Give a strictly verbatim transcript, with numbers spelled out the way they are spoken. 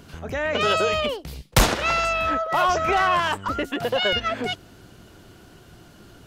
Okay. Oh God!